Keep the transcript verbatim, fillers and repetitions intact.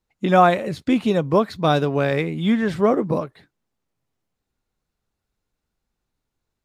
You know, I, speaking of books, by the way, you just wrote a book.